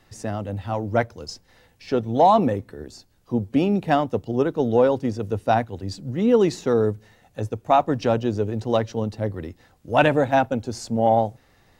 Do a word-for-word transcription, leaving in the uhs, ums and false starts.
sound and how reckless. Should lawmakers who bean count the political loyalties of the faculties really serve as the proper judges of intellectual integrity? Whatever happened to Small?